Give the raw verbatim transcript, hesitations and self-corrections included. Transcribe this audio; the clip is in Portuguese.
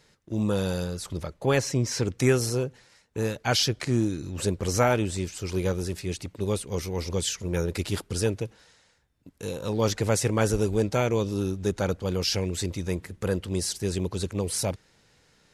uma segunda vaga. Com essa incerteza, acha que os empresários e as pessoas ligadas, enfim, a este tipo de negócio, aos, aos negócios que aqui representa, a lógica vai ser mais a de aguentar ou de deitar a toalha ao chão, no sentido em que, perante uma incerteza e uma coisa que não se sabe,